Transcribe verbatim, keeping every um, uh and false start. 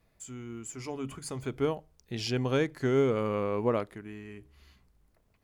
Ce, ce genre de truc, ça me fait peur. Et j'aimerais que, euh, voilà, que les,